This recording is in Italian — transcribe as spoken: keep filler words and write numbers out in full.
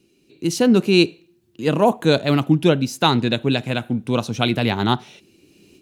essendo che il rock è una cultura distante da quella che è la cultura sociale italiana,